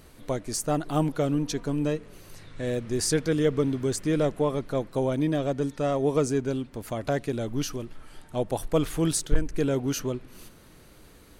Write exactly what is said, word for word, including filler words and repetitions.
پاکستان عام قانون چې کوم دی د سیټل یا بندوبستي علاقو هغه قوانین هغه دلته وغځېدل، په فاټا کې لاګو شول او په خپل فول سټرنث کې لاګو شول.